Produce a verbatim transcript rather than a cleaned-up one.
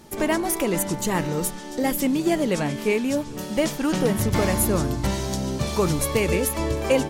Esperamos que al escucharlos, la semilla del Evangelio dé fruto en su corazón. Con ustedes, el